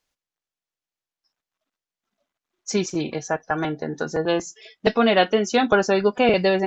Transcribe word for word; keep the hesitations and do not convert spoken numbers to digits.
Sí, sí, exactamente. Entonces es de poner atención, por eso digo que de vez